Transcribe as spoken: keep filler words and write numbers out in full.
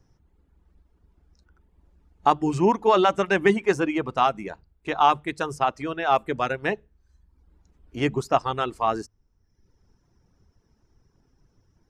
اب حضور کو اللہ تعالیٰ نے وحی کے ذریعے بتا دیا کہ آپ کے چند ساتھیوں نے آپ کے بارے میں یہ گستاخانہ الفاظ،